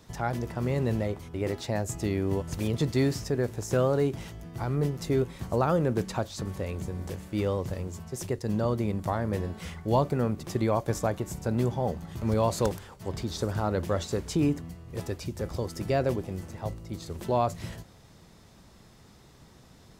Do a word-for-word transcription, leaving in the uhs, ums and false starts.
Time to come in and they, they get a chance to, to be introduced to the facility. I'm into allowing them to touch some things and to feel things, just get to know the environment and welcome them to the office like it's a new home. And we also will teach them how to brush their teeth. If their teeth are close together, we can help teach them floss.